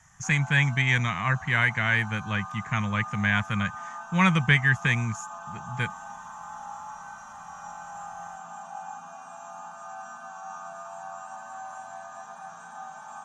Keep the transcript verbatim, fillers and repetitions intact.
Same thing, being an R P I guy, that like you kind of like the math, and I, one of the bigger things that, that